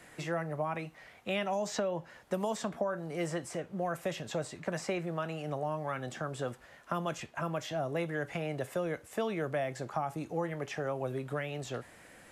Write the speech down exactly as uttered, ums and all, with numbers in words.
easier on your body, and also the most important is it's more efficient, so it's going to save you money in the long run in terms of how much how much uh, labor you're paying to fill your fill your bags of coffee or your material, whether it be grains or